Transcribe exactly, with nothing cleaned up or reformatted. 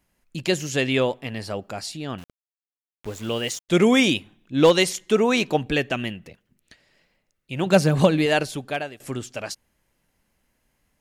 ¿Y qué sucedió en esa ocasión? Pues lo destruí, lo destruí completamente. Y nunca se va a olvidar su cara de frustración.